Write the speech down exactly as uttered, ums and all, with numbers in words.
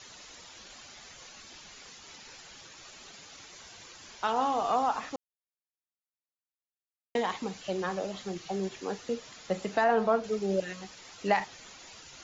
اه اه احمد احمد حلمي، عايزه اقول احمد حلمي مش ممثل بس فعلا برضو. لا